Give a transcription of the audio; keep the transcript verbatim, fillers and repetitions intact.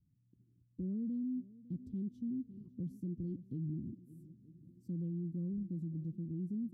boredom, attention, or simply ignorance. So there you go. Those are the different reasons.